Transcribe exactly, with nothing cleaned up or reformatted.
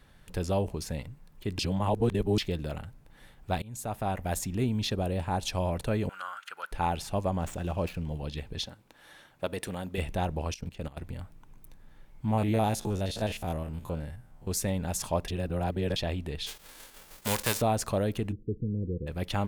مرتضی و حسین که جمعه بوده مشکل دارن و این سفر وسیله‌ای میشه برای هر چهارتای اونا که با ترس‌ها و مسئله هاشون مواجه بشن و بتونن بهتر باهاشون کنار بیان. ماریا از گذشته‌اش فرار میکنه، حسین از خاطره دو ربیر شهیدش، مرتضی از کارهایی که دوستشون نداره و کم